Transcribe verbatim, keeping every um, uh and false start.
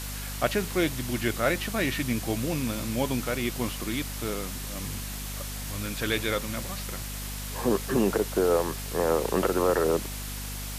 Acest proiect de buget are ceva ieșit din comun în modul în care e construit în, în înțelegerea dumneavoastră? Cred că, într-adevăr,